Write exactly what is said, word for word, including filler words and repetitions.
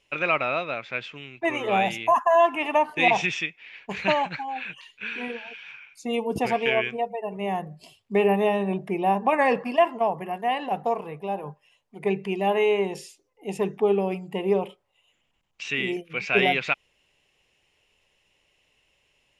de la hora dada, o sea, es un Me pueblo digas, ahí. ¡qué Sí, gracia! sí, sí. Sí, muchas Pues qué amigas bien. mías veranean, veranean en el Pilar. Bueno, en el Pilar no, veranean en La Torre, claro, porque el Pilar es, es el pueblo interior. Sí, Y, pues y ahí, la- o sea,